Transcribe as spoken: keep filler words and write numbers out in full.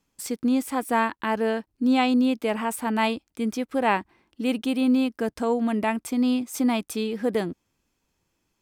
Sidney साजा आरो नियायनि देरहासानाय दिन्थिफोरा लिरगिरिनि गोथौ मोनदांथिनि सिनायथि होदों.